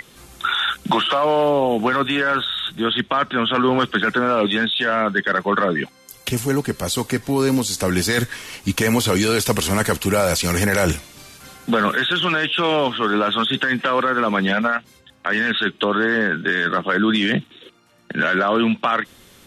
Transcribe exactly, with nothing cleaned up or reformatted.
Gustavo, buenos días, Dios y patria, un saludo muy especial también a la audiencia de Caracol Radio. ¿Qué fue lo que pasó? ¿Qué podemos establecer y qué hemos sabido de esta persona capturada, señor general? Bueno, ese es un hecho sobre las once y treinta horas de la mañana, ahí en el sector de, de Rafael Uribe, al lado de un parque